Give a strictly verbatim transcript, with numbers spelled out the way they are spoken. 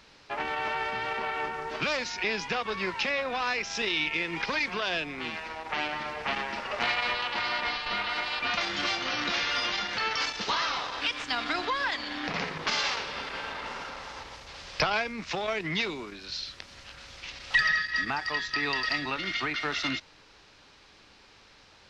This is W K Y C in Cleveland. Wow, it's number one. Time for news. Macclesfield, England, three persons